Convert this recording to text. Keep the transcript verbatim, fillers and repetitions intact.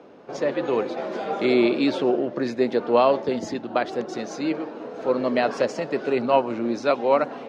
servidores. E isso o presidente atual tem sido bastante sensível. Foram nomeados sessenta e três novos juízes agora